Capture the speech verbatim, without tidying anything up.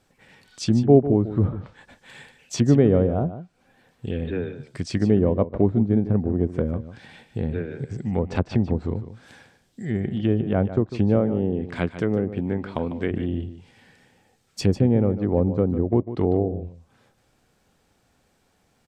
진보 보수 지금의 여야 예, 네. 그 지금의 여가 보수인지는 잘 모르겠어요. 예, 네. 뭐 자칭 보수 이게 양쪽 진영이 갈등을 빚는 가운데 이 재생에너지 원전 요것도